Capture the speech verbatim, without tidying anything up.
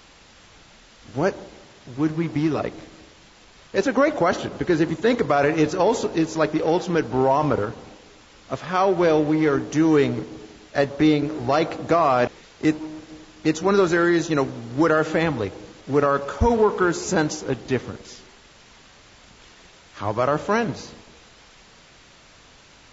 what would we be like? It's a great question, because if you think about it, it's also it's like the ultimate barometer of how well we are doing at being like God. It it's one of those areas, you know, would our family, would our coworkers sense a difference? How about our friends?